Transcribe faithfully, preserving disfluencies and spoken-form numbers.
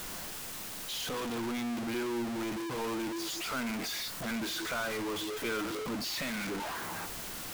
So the wind blew with all its strength, and the sky was filled with sand.